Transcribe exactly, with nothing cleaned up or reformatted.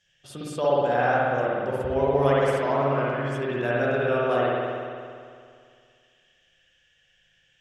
Some salt bath, like, before, or like a sauna when I previously did that method, and I'm like